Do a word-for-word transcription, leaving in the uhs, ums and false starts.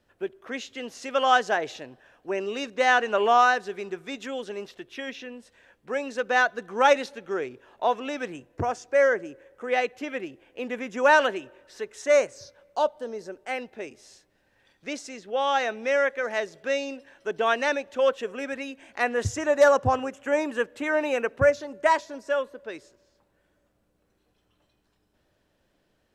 But Christian civilization, when lived out in the lives of individuals and institutions, brings about the greatest degree of liberty, prosperity, creativity, individuality, success, optimism, and peace. This is why America has been the dynamic torch of liberty and the citadel upon which dreams of tyranny and oppression dash themselves to pieces.